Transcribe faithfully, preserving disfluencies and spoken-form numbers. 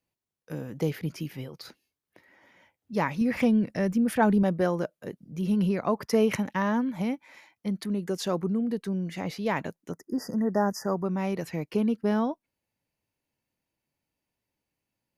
uh, definitief wilt. Ja, hier ging uh, die mevrouw die mij belde, uh, die hing hier ook tegenaan. Hè? En toen ik dat zo benoemde, toen zei ze, ja, dat, dat is inderdaad zo bij mij, dat herken ik wel.